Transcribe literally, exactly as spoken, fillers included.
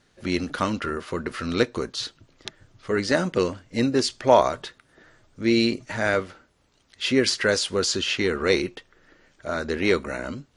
we encounter for different liquids. For example, in this plot, we have shear stress versus shear rate, uh, the rheogram,